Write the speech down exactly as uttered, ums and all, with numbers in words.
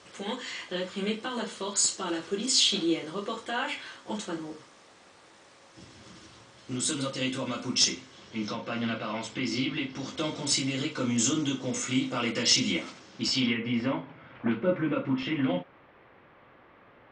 Point, réprimés par la force par la police chilienne. Reportage Antoine Roux. Nous sommes en territoire mapuche, une campagne en apparence paisible et pourtant considérée comme une zone de conflit par l'État chilien. Ici, il y a dix ans, le peuple mapuche long